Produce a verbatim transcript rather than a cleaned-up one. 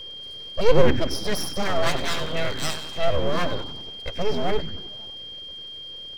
Even if it's just still right now here at thirty-one. If he's right...